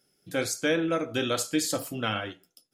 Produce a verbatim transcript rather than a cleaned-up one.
Interstellar della stessa Funai.